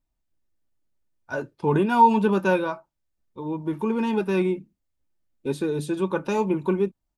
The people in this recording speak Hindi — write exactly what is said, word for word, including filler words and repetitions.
अ, थोड़ी ना वो मुझे बताएगा, वो बिल्कुल भी नहीं बताएगी। ऐसे ऐसे जो करता है वो बिल्कुल भी